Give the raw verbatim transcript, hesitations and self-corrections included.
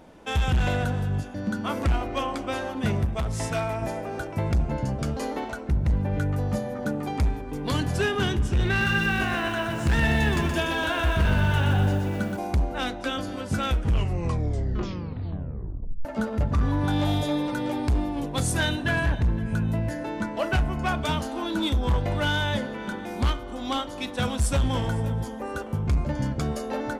Abra bomba me passar. Monte Mantina, Seuda, na tampa sacamo. Osanda, oda for baba kunyi wo cry. Makuma kita musamo.